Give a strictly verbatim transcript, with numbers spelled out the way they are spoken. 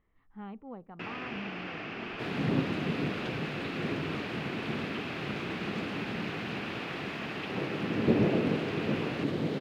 หายป่วยกลับบ้าน